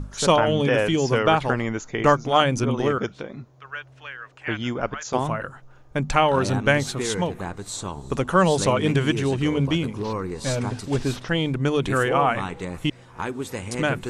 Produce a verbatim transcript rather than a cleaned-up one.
saw I'm only dead, the field so of battle, in this case dark lines really and blurs, a you Abbot Song? Fire, and towers and banks of smoke. Of but the colonel saw individual human beings, and with his trained military eye, death, he I was the head meant.